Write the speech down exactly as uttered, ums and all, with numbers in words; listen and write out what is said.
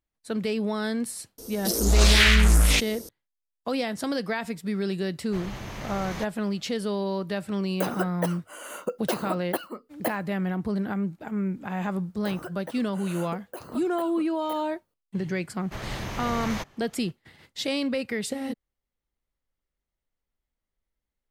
Some day ones. Yeah, some day one shit. Oh, yeah, and some of the graphics be really good, too. Uh, definitely chisel, definitely, um, what you call it? God damn it, I'm pulling, I'm, I'm, I have a blank, but you know who you are. You know who you are. The Drake song. Um, let's see. Shane Baker said,